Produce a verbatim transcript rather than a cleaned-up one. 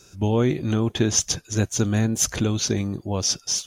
The boy noticed that the man's clothing was strange.